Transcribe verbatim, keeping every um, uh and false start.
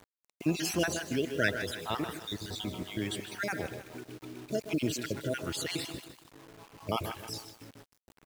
In this lesson, you'll practice common phrases you can use when traveling, helping you start conversation. Comments.